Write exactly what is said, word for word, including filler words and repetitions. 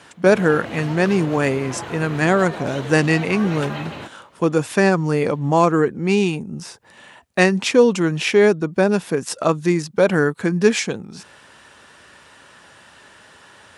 better in many ways in America than in England for the family of moderate means, and children shared the benefits of these better conditions.